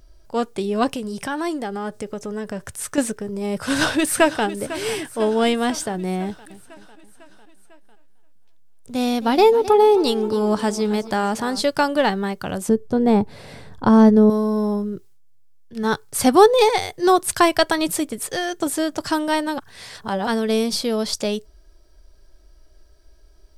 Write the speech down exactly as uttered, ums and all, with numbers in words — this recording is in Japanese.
こうっていうわけにいかないんだなっていうことをなんかつくづくねこのふつかかんで思いましたね。でバレエのトレーニングを始めたさんしゅうかんぐらい前からずっとねあのー、な背骨の使い方についてずっとずっと考えながらあの練習をしていて